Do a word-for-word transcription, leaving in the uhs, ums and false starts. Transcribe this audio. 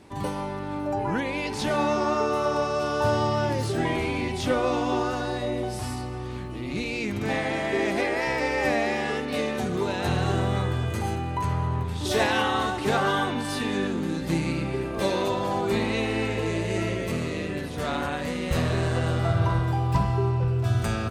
Rejoice, rejoice, Emmanuel shall come to thee, O Israel.